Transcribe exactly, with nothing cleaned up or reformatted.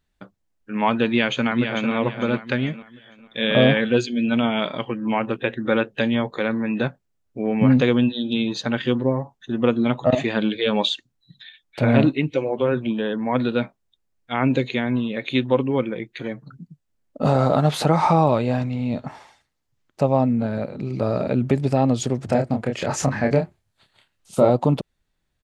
المعادلة دي عشان أعملها إن أنا أروح بلد تانية. آه اه. لازم إن أنا آخد المعادلة بتاعت البلد التانية وكلام من ده، مم. ومحتاجة مني سنة خبرة في البلد اللي أنا كنت اه. فيها اللي هي مصر. تمام. فهل أنت موضوع المعادلة ده عندك يعني أكيد برضو ولا إيه الكلام؟ آه انا بصراحة يعني طبعا آه، ال- البيت بتاعنا، الظروف بتاعتنا ما كانتش احسن حاجة. فكنت